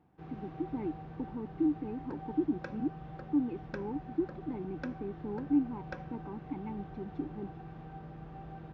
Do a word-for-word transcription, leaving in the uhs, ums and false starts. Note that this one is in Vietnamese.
Việc thúc đẩy phục hồi kinh tế hậu Covid mười chín, công nghệ số giúp thúc đẩy nền kinh tế số linh hoạt và có khả năng chống chịu hơn.